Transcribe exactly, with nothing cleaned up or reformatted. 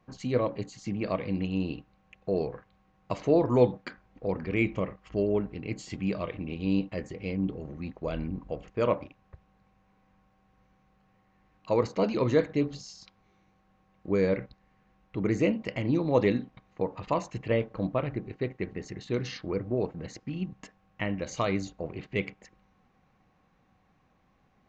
serum H C V R N A or a four log or greater fall in H C V R N A at the end of week one of therapy. Our study objectives were to present a new model for a fast-track comparative effectiveness research where both the speed and the size of effect